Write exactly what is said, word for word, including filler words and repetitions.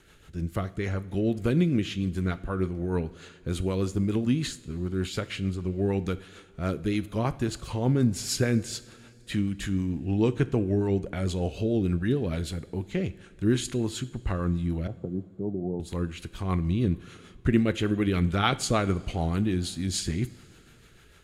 In fact, they have gold vending machines in that part of the world, as well as the Middle East, where there's sections of the world that uh, they've got this common sense to to look at the world as a whole and realize that, okay, there is still a superpower in the U S, but it's still the world's largest economy, and pretty much everybody on that side of the pond is is safe.